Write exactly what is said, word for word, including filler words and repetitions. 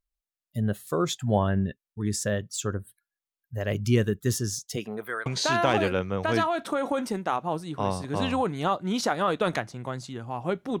in the first one where you said sort of that idea that this is taking a very 世代的人们会大家会推婚前打炮是一回事、哦、可是如果你要你想要一段感情关系的话会不